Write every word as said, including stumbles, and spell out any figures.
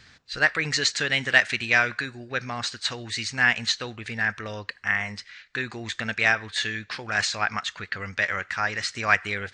So that brings us to an end of that video. Google Webmaster Tools is now installed within our blog, and Google's going to be able to crawl our site much quicker and better. Okay, that's the idea of